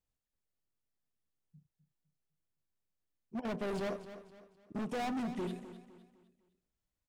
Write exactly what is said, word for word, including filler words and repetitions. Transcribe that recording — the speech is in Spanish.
Bueno, pues yo no te voy a mentir,